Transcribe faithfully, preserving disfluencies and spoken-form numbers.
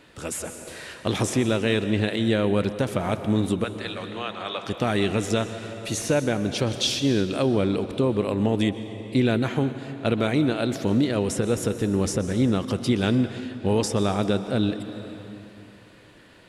غزة. الحصيلة غير نهائية وارتفعت منذ بدء العدوان على قطاع غزة في السابع من شهر تشرين الأول أكتوبر الماضي إلى نحو أربعين ألف ومئة وثلاثة وسبعين قتيلا، ووصل عدد ال